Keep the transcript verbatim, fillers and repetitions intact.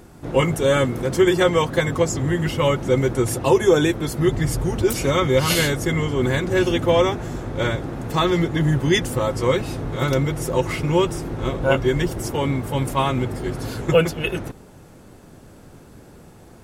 Und ähm, natürlich haben wir auch keine Kosten und Mühen geschaut, damit das Audioerlebnis möglichst gut ist. Ja? Wir haben ja jetzt hier nur so einen Handheld-Rekorder. Äh, fahren wir mit einem Hybridfahrzeug, ja, damit es auch schnurrt, ja, ja. und ihr nichts von, vom Fahren mitkriegt. Und